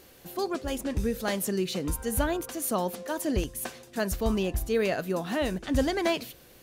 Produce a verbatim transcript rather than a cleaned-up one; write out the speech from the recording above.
Full replacement roofline solutions designed to solve gutter leaks, transform the exterior of your home, and eliminate